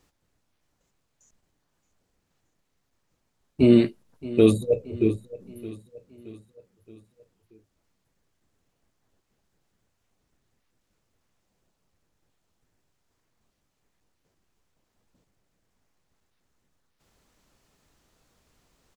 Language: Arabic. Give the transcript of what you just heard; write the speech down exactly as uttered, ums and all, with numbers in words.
مم. بالظبط.